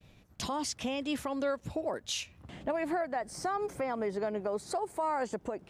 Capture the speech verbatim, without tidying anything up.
toss candy from their porch. Now we've heard that some families are going to go so far as to put